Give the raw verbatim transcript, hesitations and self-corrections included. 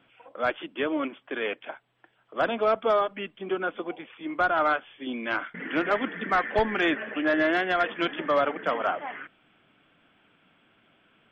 vachidemonstrata vanenge vapa vabiti ndonase kuti simba ravasina. Ndinoda kuti macomrades kunyanya nyanya vachinotimba vari kutaura.